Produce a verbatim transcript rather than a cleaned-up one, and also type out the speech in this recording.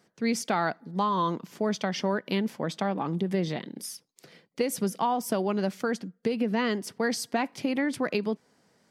three-star long, four-star short, and four-star long divisions. This was also one of the first big events where spectators were able